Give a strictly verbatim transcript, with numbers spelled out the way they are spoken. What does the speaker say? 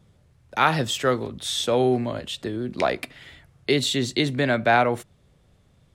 I have struggled so much, dude. Like, it's just, it's been a battle.